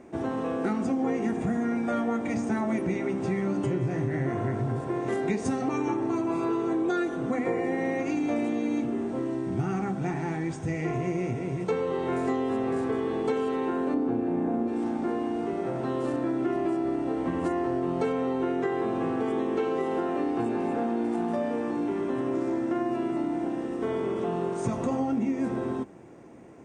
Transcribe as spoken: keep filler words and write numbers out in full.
I'm the way you feel now, I guess I will be with you till then. Guess I'm on my way, but I'm glad you stayed. So go on you.